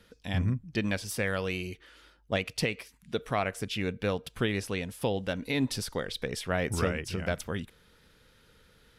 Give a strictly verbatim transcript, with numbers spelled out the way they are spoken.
and mm-hmm. didn't necessarily like take the products that you had built previously and fold them into Squarespace, right? So, right, so yeah. that's where you